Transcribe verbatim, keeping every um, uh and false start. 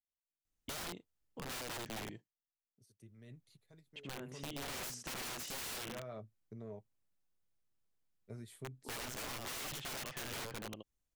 I oder Ü? Also Dementi kann ich mir... Ich meine, T ist Dementi. Ja, genau. Also ich würde...